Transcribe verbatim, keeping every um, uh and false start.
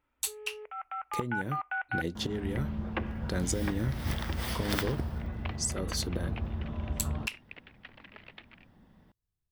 Kenya, Nigeria, Tanzania, Congo, South Sudan.